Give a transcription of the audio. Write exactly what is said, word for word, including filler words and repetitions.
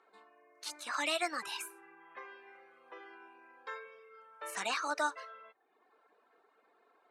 聞き惚れるのです。それほど